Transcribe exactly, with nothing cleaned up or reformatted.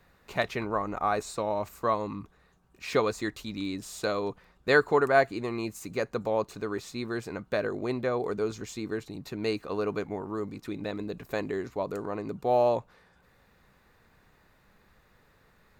catch and run I saw from show us your T Ds. So their quarterback either needs to get the ball to the receivers in a better window, or those receivers need to make a little bit more room between them and the defenders while they're running the ball.